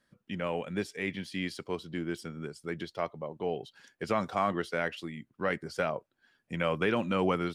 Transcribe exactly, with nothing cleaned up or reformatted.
you know, and this agency is supposed to do this and this. They just talk about goals. It's on Congress to actually write this out. You know, they don't know whether